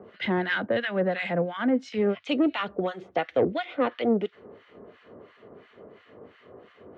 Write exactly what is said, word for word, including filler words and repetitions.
pan out there the way that I had wanted to. Take me back one step though. What happened between